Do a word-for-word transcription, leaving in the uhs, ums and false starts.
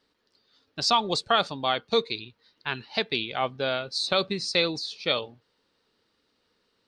The song was performed by Pookie and Hippie of the Soapy Sales Show.